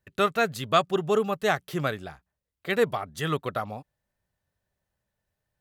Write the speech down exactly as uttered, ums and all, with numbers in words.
ୱେଟରଟା ଯିବା ପୂର୍ବରୁ ମତେ ଆଖି ମାରିଲା । କେଡ଼େ ବାଜେ ଲୋକଟା ମ!